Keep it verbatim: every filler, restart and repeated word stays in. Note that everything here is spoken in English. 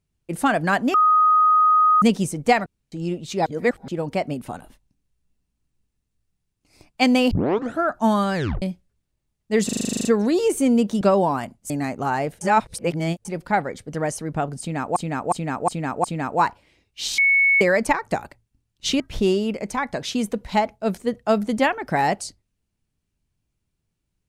made fun of, not Nikki. Nikki's a Democrat, so you, she, you don't get made fun of. And they heard her on. There's a reason Nikki go on Saturday Night Live. Negative coverage, but the rest of the Republicans do not watch, do not watch, do not watch, do not watch, do not watch. She, they're a attack dog. She paid attack dog. She's the pet of the of the Democrats.